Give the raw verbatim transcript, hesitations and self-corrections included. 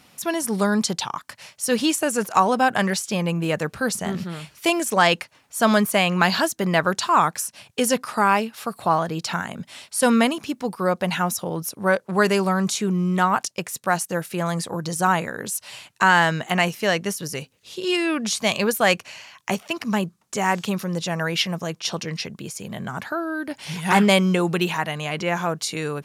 This one is learn to talk. So he says it's all about understanding the other person. Mm-hmm. Things like someone saying, my husband never talks, is a cry for quality time. So many people grew up in households where, where they learned to not express their feelings or desires. Um, and I feel like this was a huge thing. It was like, I think my dad came from the generation of like children should be seen and not heard. Yeah. And then nobody had any idea how to